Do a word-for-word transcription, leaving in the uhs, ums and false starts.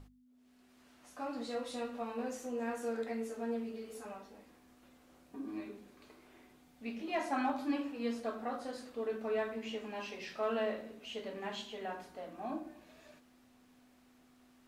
Skąd wziął się pomysł na zorganizowanie Wigilii Samotnych? Wigilia Samotnych jest to proces, który pojawił się w naszej szkole siedemnaście lat temu.